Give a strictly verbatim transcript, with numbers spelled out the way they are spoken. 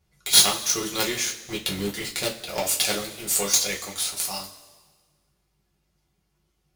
gesamtschuldnerisch mit der Möglichkeit der Aufteilung in Vollstreckungsverfahren.